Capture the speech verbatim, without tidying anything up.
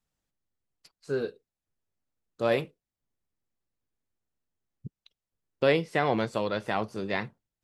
是，对对，像我们手的小指这样。